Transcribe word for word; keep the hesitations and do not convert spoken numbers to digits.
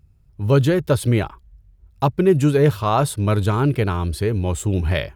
وجہ تسمیہ: اپنے جزءِ خاص مرجان کے نام سے موسوم ہے۔